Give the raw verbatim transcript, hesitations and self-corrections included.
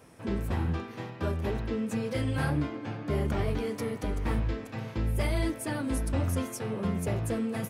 fahren. Dort hälten sie den Mann, der drei getötet hat. Seltsames trug sich zu und seltsam das